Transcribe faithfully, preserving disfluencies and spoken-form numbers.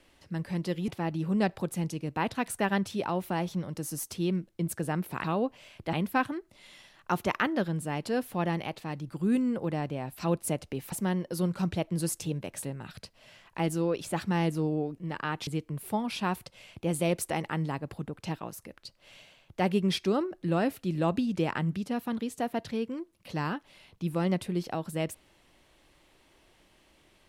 Man könnte etwa die hundertprozentige Beitragsgarantie aufweichen und das System insgesamt vereinfachen. Auf der anderen Seite fordern etwa die Grünen oder der V Z B, dass man so einen kompletten Systemwechsel macht. Also ich sag mal so eine Art Fonds schafft, der selbst ein Anlageprodukt herausgibt. Dagegen Sturm läuft die Lobby der Anbieter von Riester-Verträgen. Klar, die wollen natürlich auch selbst